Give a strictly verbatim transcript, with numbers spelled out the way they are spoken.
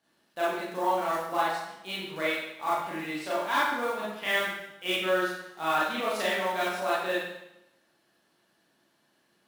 that we can throw in our flex in great opportunities. So after we went with Cam Akers, uh, Deebo Samuel got selected.